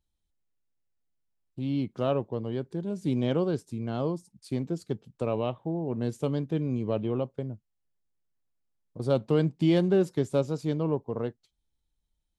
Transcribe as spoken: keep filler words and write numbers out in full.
Sí, claro, cuando ya tienes dinero destinado, sientes que tu trabajo honestamente ni valió la pena. O sea, tú entiendes que estás haciendo lo correcto.